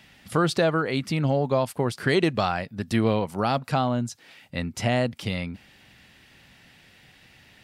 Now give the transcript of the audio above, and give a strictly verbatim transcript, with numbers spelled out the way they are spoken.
First ever eighteen-hole golf course created by the duo of Rob Collins and Tad King.